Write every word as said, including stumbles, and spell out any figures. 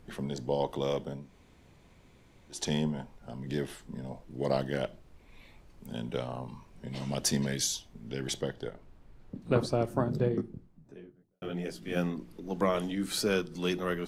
from this ball club and this team, and I'm gonna give, you know, what I got. And, um, you know, my teammates, they respect that. Left side front, Dave. Dave, on E S P N, LeBron, you've said late in the regular